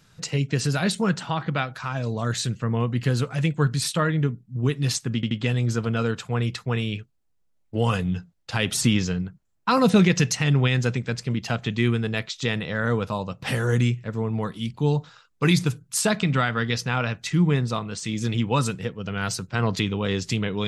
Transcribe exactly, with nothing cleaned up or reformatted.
take this is I just want to talk about Kyle Larson for a moment, because I think we're starting to witness the beginnings of another twenty twenty-one type season. I don't know if he'll get to ten wins. I think that's going to be tough to do in the next gen era with all the parity, everyone more equal. But he's the second driver, I guess, now to have two wins on the season. He wasn't hit with a massive penalty the way his teammate William